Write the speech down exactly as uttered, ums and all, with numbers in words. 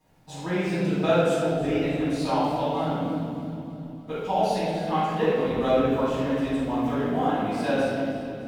reason to boast will be in himself alone. But Paul seems to contradict what he wrote in First Corinthians one thirty-one. He says,